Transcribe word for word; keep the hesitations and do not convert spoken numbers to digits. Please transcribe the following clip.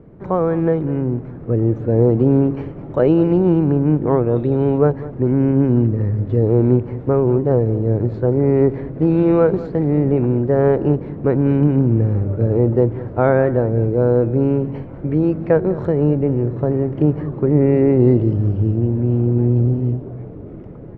والفريقين من عرب ومن نجم مولاي صل وسلم دائما أبدا على حبيبك خير الخلق كلهم.